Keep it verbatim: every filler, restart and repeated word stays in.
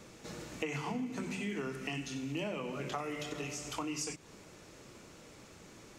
a home computer and no Atari twenty-six